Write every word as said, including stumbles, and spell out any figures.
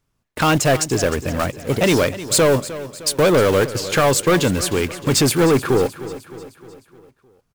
Context is everything, right? Anyway, so, spoiler alert, it's Charles Spurgeon this week, which is really cool.